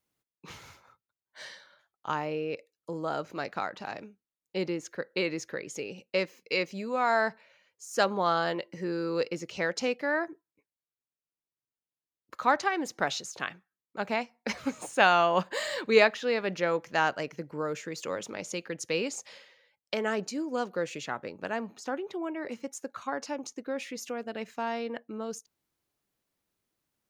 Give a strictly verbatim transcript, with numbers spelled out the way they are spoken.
I love my car time. It is cr- it is crazy. If if you are someone who is a caretaker, car time is precious time. Okay. So we actually have a joke that like the grocery store is my sacred space. And I do love grocery shopping, but I'm starting to wonder if it's the car time to the grocery store that I find most